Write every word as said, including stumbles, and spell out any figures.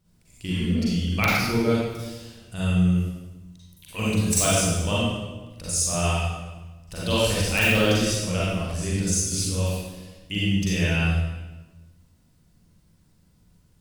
gegen die Magdeburger. Ähm, und in zwei zu null gewonnen. Das war dann doch recht eindeutig, aber dann hat man auch gesehen, dass Düsseldorf in der